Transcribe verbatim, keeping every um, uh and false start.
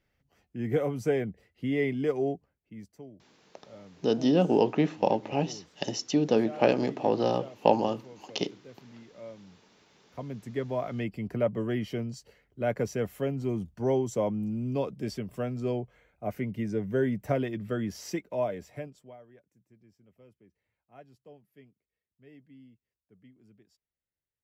You get what I'm saying? He ain't little, he's tall. Um, the dealer will agree for our price and steal the required milk powder from our market. Definitely um, coming together and making collaborations. Like I said, Frenzo's bro, so I'm not dissing Frenzo. I think he's a very talented, very sick artist, hence why I reacted to this in the first place. I just don't think maybe the beat was a bit...